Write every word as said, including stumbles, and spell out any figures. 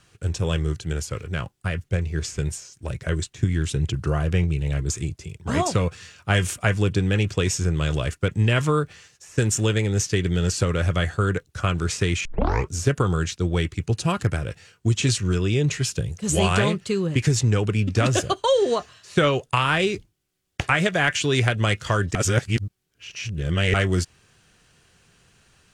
until I moved to Minnesota. Now, I've been here since like I was two years into driving, meaning I was eighteen, right? Oh. So I've I've lived in many places in my life, but never since living in the state of Minnesota have I heard conversation about zipper merge the way people talk about it, which is really interesting. Because they don't do it. Because nobody does it. No. So I I have actually had my car I was